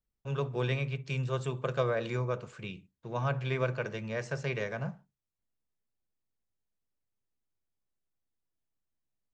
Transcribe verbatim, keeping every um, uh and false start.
हम लोग बोलेंगे कि तीन सौ से ऊपर का वैल्यू होगा तो फ्री, तो वहां डिलीवर कर देंगे, ऐसा सही रहेगा ना?